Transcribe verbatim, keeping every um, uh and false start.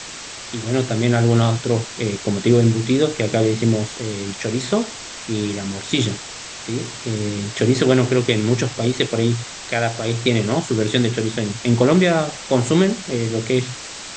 Y bueno, también algunos otros, eh, como te digo, embutidos, que acá le decimos eh, el chorizo y la morcilla, ¿sí? Eh, chorizo, bueno, creo que en muchos países por ahí, cada país tiene, ¿no? Su versión de chorizo. En, en Colombia consumen eh, lo que es